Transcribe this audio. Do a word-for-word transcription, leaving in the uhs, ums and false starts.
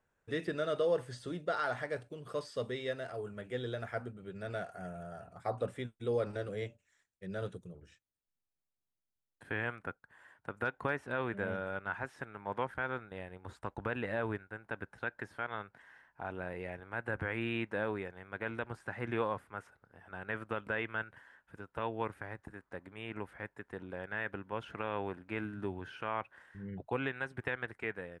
ابتديت ان انا ادور في السويد بقى على حاجه تكون خاصه بيا انا، او المجال اللي انا حابب ان انا آه، احضر فيه، اللي هو النانو ايه، النانو تكنولوجي. فهمتك. طب ده كويس قوي مم. ده. انا حاسس ان الموضوع فعلا يعني مستقبلي قوي، ان انت بتركز فعلا على يعني مدى بعيد قوي. يعني المجال ده مستحيل يقف مثلا، احنا هنفضل دايما في تطور في حتة التجميل وفي حتة العناية بالبشرة والجلد والشعر، مم. وكل الناس بتعمل كده يعني.